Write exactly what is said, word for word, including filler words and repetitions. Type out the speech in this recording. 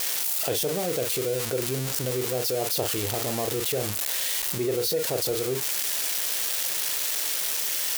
Այսօրվա հետաքրքիր գրգին նվիրված է Արցախի հակամարտության. Բիդելսեք հարցազրույց